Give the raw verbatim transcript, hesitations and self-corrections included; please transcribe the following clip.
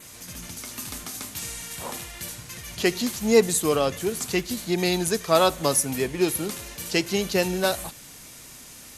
Kekik niye bir sonra atıyoruz? Kekik yemeğinizi karartmasın diye, biliyorsunuz. Kekiğin kendine